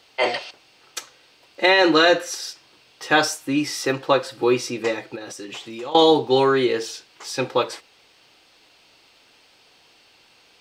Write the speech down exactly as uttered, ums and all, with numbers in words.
And let's test the Simplex Voice Evac message, the all-glorious Simplex.